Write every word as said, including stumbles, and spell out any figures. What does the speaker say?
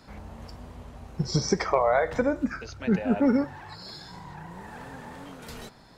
It's just a car accident? It's my dad.